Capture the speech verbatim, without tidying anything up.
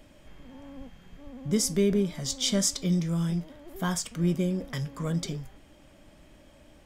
This baby has chest indrawing, fast breathing, and grunting.